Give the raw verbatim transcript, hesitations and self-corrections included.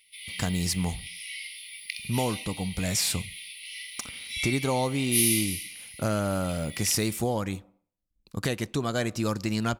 meccanismo molto complesso. Ti ritrovi uh, che sei fuori, ok? Che tu magari ti ordini una